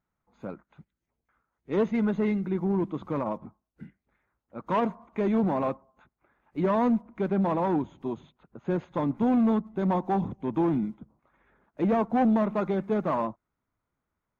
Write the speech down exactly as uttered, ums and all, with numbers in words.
sealt. Esimese ingli kuulutus kõlab: kartke Jumalat ja andke temale austust, sest on tulnud tema kohtutund, ja kummardage teda